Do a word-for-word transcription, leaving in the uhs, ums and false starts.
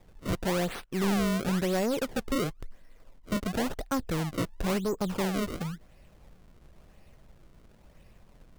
Nicholas, leaning on the rail of the poop, had just uttered a terrible observation.